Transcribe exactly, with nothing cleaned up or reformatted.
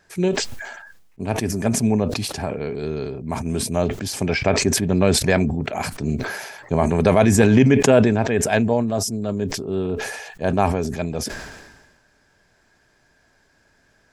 und hat jetzt einen ganzen Monat dicht äh, machen müssen, also bis von der Stadt jetzt wieder ein neues Lärmgutachten gemacht. Und da war dieser Limiter, den hat er jetzt einbauen lassen, damit äh, er nachweisen kann, dass